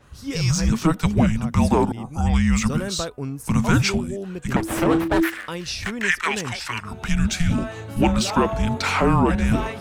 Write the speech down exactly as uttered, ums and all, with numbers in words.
easy, effective way to build out an early user base, but eventually it got threatened. A P Dub's co-founder Peter Thiel wanted to scrap the entire idea